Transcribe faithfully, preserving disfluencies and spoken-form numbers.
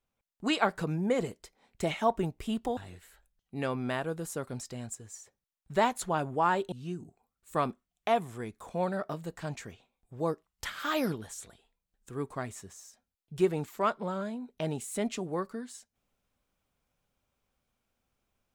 We are committed to helping people live, no matter the circumstances. That's why Y M C A from every corner of the country work tirelessly through crisis, giving frontline and essential workers